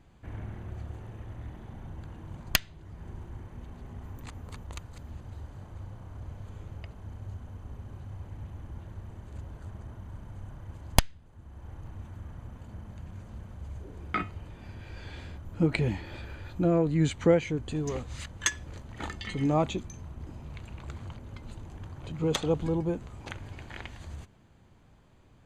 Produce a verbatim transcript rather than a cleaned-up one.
Okay, now I'll use pressure to uh, to notch it, to dress it up a little bit.